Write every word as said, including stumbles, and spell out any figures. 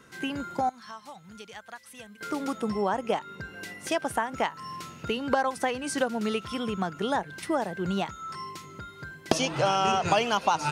Tim Kong Ha Hong menjadi atraksi yang ditunggu-tunggu warga. Siapa sangka, tim barongsai ini sudah memiliki lima gelar juara dunia. Musik uh, paling nafas,